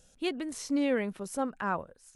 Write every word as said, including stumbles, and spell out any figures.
He had been sneering for some hours.